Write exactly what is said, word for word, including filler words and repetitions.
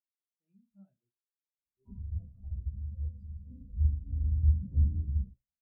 same time, it's, it's